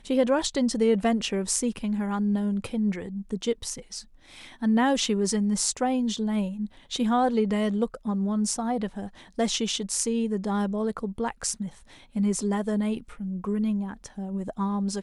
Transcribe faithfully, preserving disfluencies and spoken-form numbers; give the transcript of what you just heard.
She had rushed into the adventure of seeking her unknown kindred, the gypsies, and now she was in this strange lane. She hardly dared look on one side of her, lest she should see the diabolical blacksmith in his leathern apron grinning at her with arms